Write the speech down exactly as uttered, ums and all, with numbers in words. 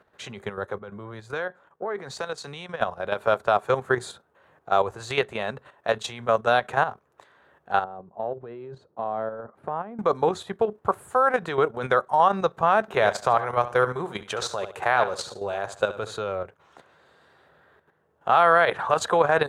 You can recommend movies there, or you can send us an email at f f dot film freaks uh, with a Z at the end at gmail dot com. Um, all ways are fine, but most people prefer to do it when they're on the podcast talking about their movie, just like Callus last episode. All right, let's go ahead